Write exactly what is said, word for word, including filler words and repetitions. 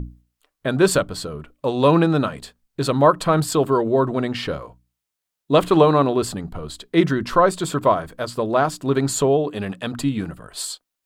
And this episode, Alone in the Night, is a Mark Times Silver Award-winning show. Left alone on a listening post, Adru tries to survive as the last living soul in an empty universe.